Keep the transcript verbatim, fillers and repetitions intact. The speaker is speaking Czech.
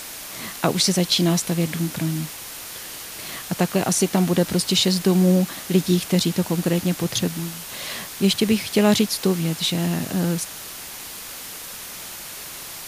A už se začíná stavět dům pro ně. A takhle asi tam bude prostě šest domů lidí, kteří to konkrétně potřebují. Ještě bych chtěla říct tu věc, že